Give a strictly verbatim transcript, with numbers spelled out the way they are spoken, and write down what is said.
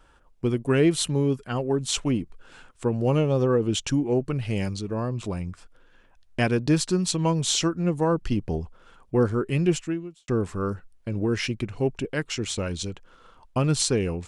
With a grave, smooth outward sweep from one another of his two open hands at arm's length, at a distance among certain of our people, where her industry would serve her, and where she could hope to exercise it, unassailed